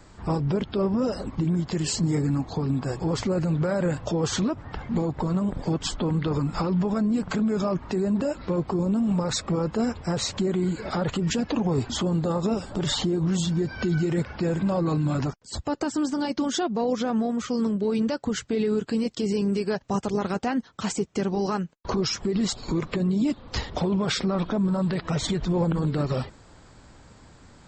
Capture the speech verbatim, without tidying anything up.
Ал бір тобы Дмитрий Снегиннің қолында. Осылардың бәрі қосылып, Бауконың отыз томдығын. Ал бұған не кірмей қалды дегенде, Бауконың Москвада әскери архив жатыр ғой. Сондағы бір сегіз жүз беттей деректерін ала алмадық. Сұхбаттасымыздың айтуынша, Бауыржан Момышұлының бойында көшпелі өркениет кезеңіндегі батырларға тән қасиеттер болған. Көшпелі өркениет қолбасшыларға мынандай қасиеті болған ондағы.